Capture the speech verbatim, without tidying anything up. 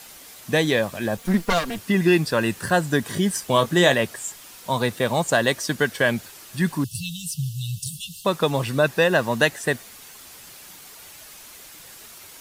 D'ailleurs, la plupart des pilgrims sur les traces de Christ font appeler Alex, en référence à Alex Supertramp. Du coup, Travis me demande toutes les fois comment je m'appelle avant d'accepter.